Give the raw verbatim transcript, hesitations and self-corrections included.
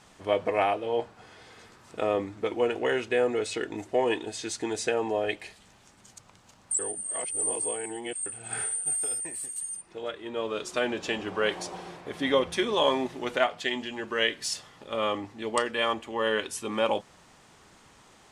vibrato. Um, but when it wears down to a certain point, it's just going to sound like to let you know that it's time to change your brakes. If you go too long without changing your brakes, um, you'll wear down to where it's the metal